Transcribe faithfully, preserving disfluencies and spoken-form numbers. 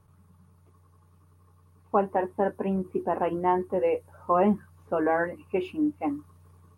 Fue el tercer príncipe reinante de Hohenzollern-Hechingen.